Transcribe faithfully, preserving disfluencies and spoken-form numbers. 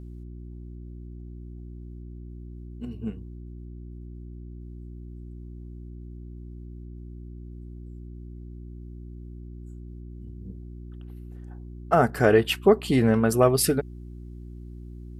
Mhm. Ah, cara, é tipo aqui, né? Mas lá você